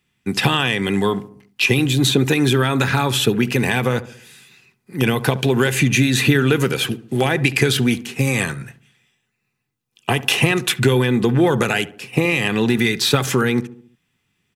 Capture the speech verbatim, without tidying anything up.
time, and we're changing some things around the house so we can have a, you know, a couple of refugees here live with us. Why? Because we can. I can't go in the war, but I can alleviate suffering